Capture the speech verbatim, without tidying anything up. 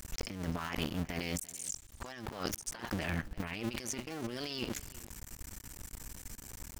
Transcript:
in the body that is quote unquote stuck there, right? Because if you're really